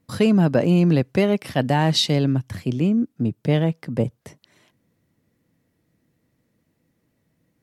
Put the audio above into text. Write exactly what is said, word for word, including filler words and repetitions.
ברוכים הבאים לפרק חדש של מתחילים מפרק ב'.